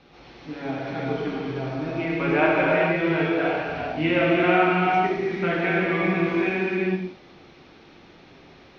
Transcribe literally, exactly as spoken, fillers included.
अच्छा क्वेश्चन पूछा आपने कि बाजार का रेट जो रहता है ये अपना